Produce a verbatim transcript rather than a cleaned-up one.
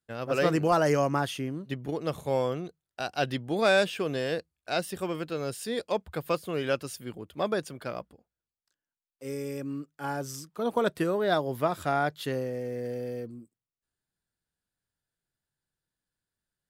אז כבר דיברו על היועמ"שים. דיברו, נכון. הדיבור היה שונה, היה שיחה בבית הנשיא, אופ, קפצנו לעילת הסבירות. מה בעצם קרה פה? אז קודם כל התיאוריה הרווחת ש...